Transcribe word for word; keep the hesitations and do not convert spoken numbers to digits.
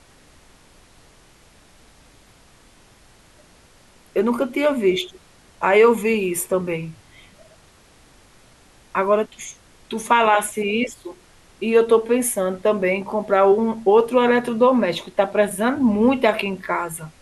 Eu nunca tinha visto. Aí eu vi isso também. Agora tu, tu falasse isso e eu estou pensando também em comprar um outro eletrodoméstico. Está precisando muito aqui em casa.